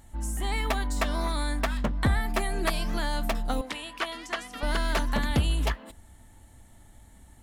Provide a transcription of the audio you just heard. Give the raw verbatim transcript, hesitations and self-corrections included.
Say what you want, I can make love, or we can just fuck.